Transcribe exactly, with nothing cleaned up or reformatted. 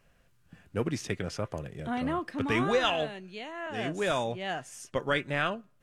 Nobody's taken us up on it yet. I though. know, come but on. But they will. Yes. They will. Yes. But right now,